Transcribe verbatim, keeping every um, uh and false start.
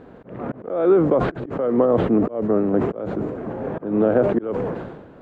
I live about sixty-five miles from the Bob Run, Lake Placid, and I have to get up